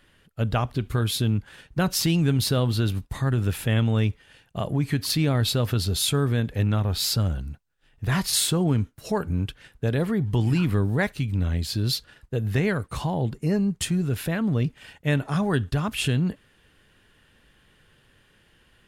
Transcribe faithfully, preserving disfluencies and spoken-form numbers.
adopted person, not seeing themselves as part of the family. Uh, we could see ourselves as a servant and not a son. That's so important that every believer recognizes that they are called into the family, and our adoption